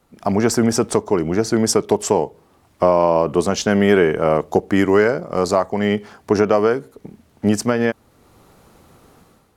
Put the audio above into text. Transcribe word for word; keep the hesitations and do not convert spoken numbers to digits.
A může si vymyslet cokoliv. Může si vymyslet to, co do značné míry kopíruje zákonný požadavek. Nicméně